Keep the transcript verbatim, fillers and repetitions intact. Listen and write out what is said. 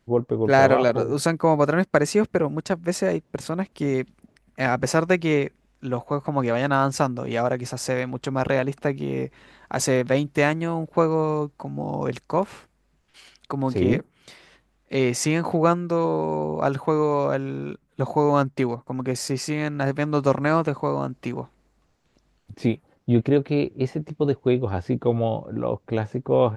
golpe, golpe Claro, claro, abajo. usan como patrones parecidos, pero muchas veces hay personas que, eh, a pesar de que los juegos como que vayan avanzando y ahora quizás se ve mucho más realista que hace veinte años un juego como el C O F, como que Sí, eh, siguen jugando al juego, al- los juegos antiguos, como que si siguen viendo torneos de juegos antiguos. sí. Yo creo que ese tipo de juegos, así como los clásicos